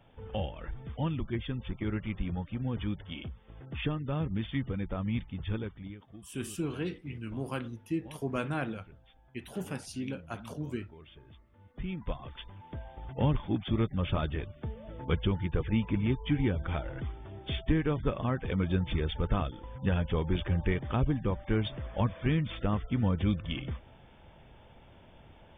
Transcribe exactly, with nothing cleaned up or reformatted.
और on location security टीमों की मौजूदगी। शानदार मिस्री फन तामीर की झलक लिए खूब। Ce serait une moralité trop banale et trop facile à trouver. Theme parks और खूबसूरत मसाजिद, बच्चों की तफरीह के लिए चिड़ियाघर, state of the art emergency अस्पताल जहां चौबीस घंटे काबिल डॉक्टर्स और ट्रेन्ड स्टाफ की मौजूदगी।